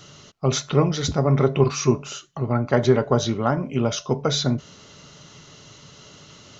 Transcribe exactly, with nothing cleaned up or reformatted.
Els troncs estaven retorçuts, el brancatge era quasi blanc i les copes s'encaixaven.